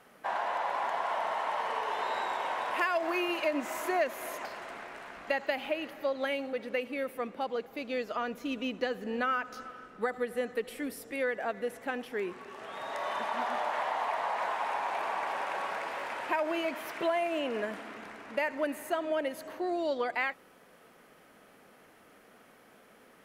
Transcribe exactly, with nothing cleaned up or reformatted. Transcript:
How we insist that the hateful language they hear from public figures on T V does not represent the true spirit of this country. How we explain that when someone is cruel or acts